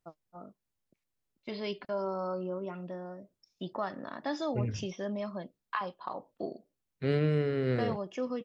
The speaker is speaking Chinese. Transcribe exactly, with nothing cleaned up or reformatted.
呃，就是一个有氧的习惯啦。但是我嗯其实没有很爱跑步，所以嗯我就会